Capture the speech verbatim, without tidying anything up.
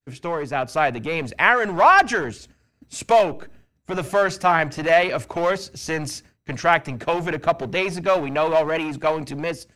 stories outside the games. Aaron Rodgers spoke for the first time today, of course, since contracting COVID a couple days ago. We know already he's going to miss